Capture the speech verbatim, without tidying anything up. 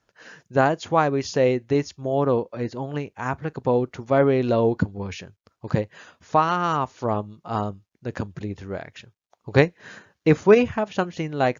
That's why we say this model is only applicable to very low conversion, okay, far from um, the complete reaction, okay. If we have something like